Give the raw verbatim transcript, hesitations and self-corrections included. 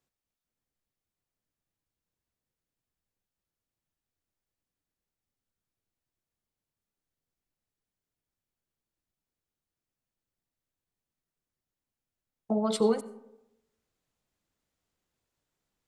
어, 좋은